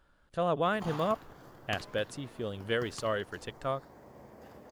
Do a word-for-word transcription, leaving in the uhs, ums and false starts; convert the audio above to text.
Shall I wind him up? Asked Betsy, feeling very sorry for Tick-Tock.